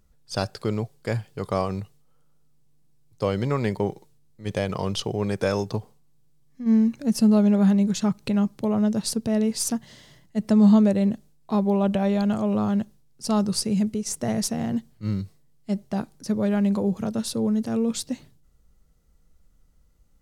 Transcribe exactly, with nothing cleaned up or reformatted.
sätkynukke, joka on toiminut niin kuin miten on suunniteltu. Mm, että se on toiminut vähän niin kuin shakkinappulana tässä pelissä. Että Mohammedin avulla Diana ollaan saatu siihen pisteeseen, mm. että se voidaan niin kuin uhrata suunnitellusti.